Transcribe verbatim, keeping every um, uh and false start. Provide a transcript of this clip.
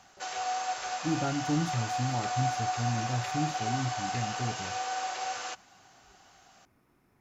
一般中小型瓦通纸盒能在生活用品店购得。